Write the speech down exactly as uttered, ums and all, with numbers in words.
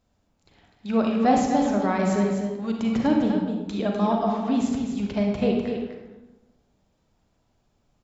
Your investment horizon would determine the amount of risk you can take.